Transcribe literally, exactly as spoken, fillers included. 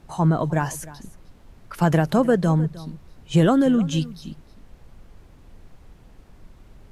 ruchome obrazki, kwadratowe domki, zielone ludziki.